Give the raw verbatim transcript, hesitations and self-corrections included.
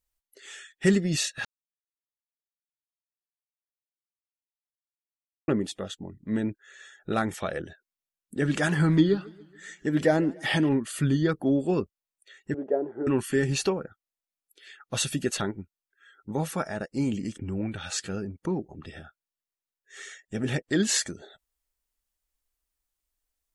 Heldigvis er mine spørgsmål, men langt fra alle. Jeg vil gerne høre mere. Jeg vil gerne have nogle flere gode råd. Jeg vil gerne høre nogle flere historier. Og så fik jeg tanken, hvorfor er der egentlig ikke nogen, der har skrevet en bog om det her? Jeg vil have elsket